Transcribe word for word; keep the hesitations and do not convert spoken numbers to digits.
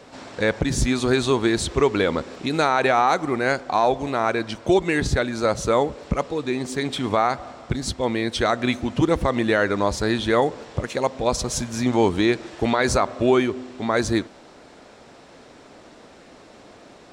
é preciso resolver esse problema. E na área agro, né, algo na área de comercialização para poder incentivar principalmente a agricultura familiar da nossa região, para que ela possa se desenvolver com mais apoio, com mais recursos.